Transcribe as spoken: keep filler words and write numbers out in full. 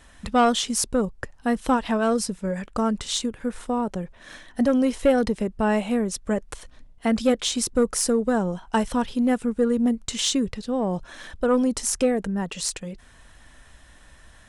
And while she spoke, I thought how Elzevir had gone to shoot her father, and only failed of it by a hair's breadth, and yet she spoke so well, I thought he never really meant to shoot at all, but only to scare the magistrate.